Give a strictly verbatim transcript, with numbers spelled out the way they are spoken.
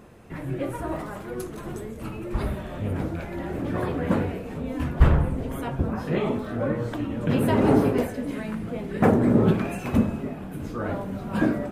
It's so obvious. Except when she, except when she gets to drink and. That's right.